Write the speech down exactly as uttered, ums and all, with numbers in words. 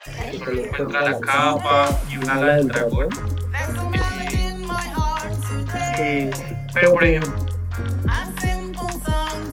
Se le encuentra la capa y un ala del dragón. Eh, pero por ejemplo,